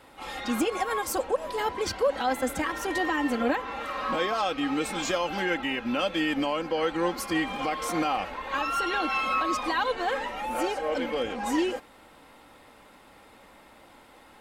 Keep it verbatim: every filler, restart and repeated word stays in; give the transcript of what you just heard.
Die sehen immer noch so unglaublich gut aus. Das ist der absolute Wahnsinn, oder? Naja, die müssen sich ja auch Mühe geben, ne? Die neuen Boygroups, die wachsen nach. Absolut. Und ich glaube, Sie... Sie